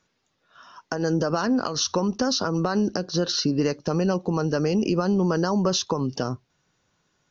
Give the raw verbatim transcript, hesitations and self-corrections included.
En endavant els comtes en van exercir directament el comandament i van nomenar un vescomte.